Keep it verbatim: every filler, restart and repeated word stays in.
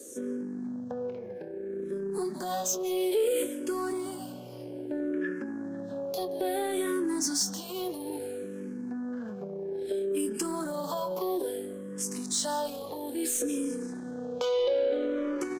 Без мій доріг тебе я не зустріну, і дорого, коли зустрічаю у вісні.